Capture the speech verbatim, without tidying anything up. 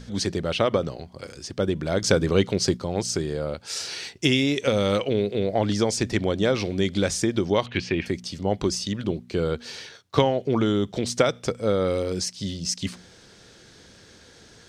Ou c'était machin, bah non, euh, c'est pas des blagues, ça a des vraies conséquences. Et, euh, et euh, on, on, en lisant ces témoignages, on est glacé de voir que c'est effectivement possible. Donc, euh, quand on le constate, euh, ce qui, ce qui